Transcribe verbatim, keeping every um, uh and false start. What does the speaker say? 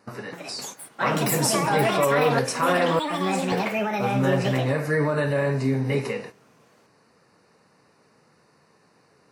confidence. I can simply follow the time of imagining everyone and imagining everyone around you naked.